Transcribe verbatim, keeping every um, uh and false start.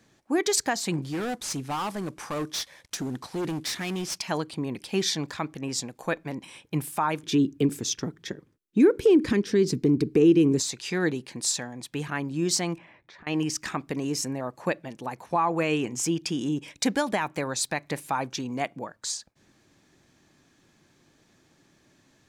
We're discussing Europe's evolving approach to including Chinese telecommunication companies and equipment in five G infrastructure. European countries have been debating the security concerns behind using Chinese companies and their equipment like Huawei and Z T E to build out their respective five G networks.